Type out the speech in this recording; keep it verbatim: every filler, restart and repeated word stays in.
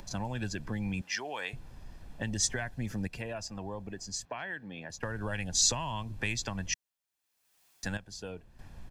Not only does it bring me joy and distract me from the chaos in the world, but it's inspired me. I started writing a song based on a an episode